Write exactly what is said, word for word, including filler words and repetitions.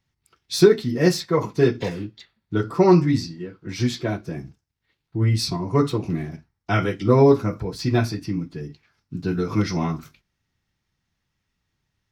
Ceux qui escortaient Paul le conduisirent jusqu'à Athènes, puis s'en retournèrent avec l'ordre pour Silas et Timothée de le rejoindre.